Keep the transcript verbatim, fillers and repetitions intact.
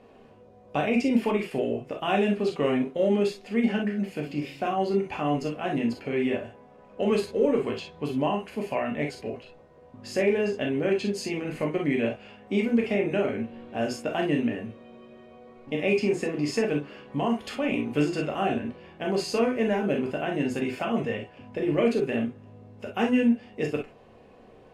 By eighteen forty-four, the island was growing almost three hundred fifty thousand pounds of onions per year, almost all of which was marked for foreign export. Sailors and merchant seamen from Bermuda even became known as the Onion Men. In eighteen seventy-seven, Mark Twain visited the island and was so enamored with the onions that he found there that he wrote of them, "The onion is the